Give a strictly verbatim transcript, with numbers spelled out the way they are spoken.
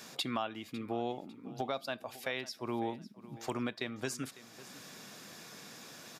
optimal liefen? Wo, wo gab es einfach Fails, wo du, wo du mit dem Wissen